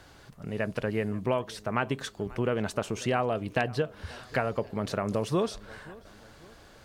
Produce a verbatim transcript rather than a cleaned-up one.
Anirem traient blocs temàtics, cultura, benestar social, habitatge, cada cop començarà un dels dos.